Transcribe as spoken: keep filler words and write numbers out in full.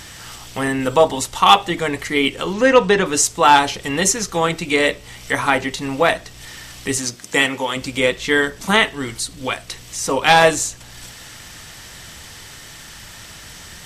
When the bubbles pop, they're going to create a little bit of a splash, and this is going to get your Hydroton wet. This is then going to get your plant roots wet. So as